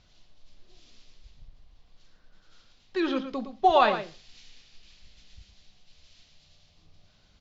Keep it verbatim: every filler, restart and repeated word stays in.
Ты же тупой!